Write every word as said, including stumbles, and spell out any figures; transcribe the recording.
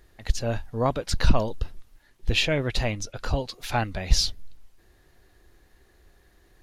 Actor Robert Culp, the show retains a cult fan base.